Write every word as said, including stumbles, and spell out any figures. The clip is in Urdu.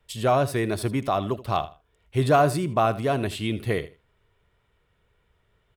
شجاع سے نسبی تعلق تھا، حجازی بادیہ نشین تھے۔